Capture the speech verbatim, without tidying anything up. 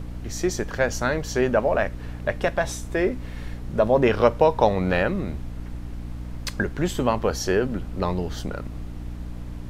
Ici, c'est très simple, c'est d'avoir la, la capacité d'avoir des repas qu'on aime le plus souvent possible dans nos semaines.